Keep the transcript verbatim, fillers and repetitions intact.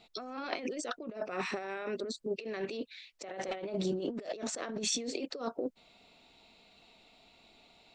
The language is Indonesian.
Oh, at least aku udah paham, terus mungkin nanti cara-caranya gini, enggak yang seambisius itu aku.